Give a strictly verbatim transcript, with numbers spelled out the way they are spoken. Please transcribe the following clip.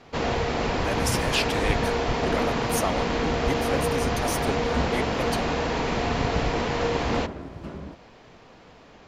Nenne es Hashtag oder Zaun. Jedenfalls diese Taste neben Enter.